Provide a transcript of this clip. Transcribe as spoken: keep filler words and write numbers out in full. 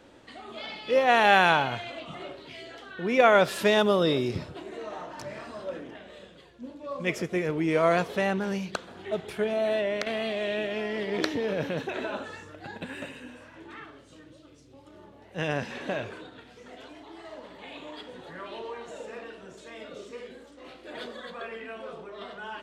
Yeah. We are a family. Makes me think that we are a family of prayer. uh,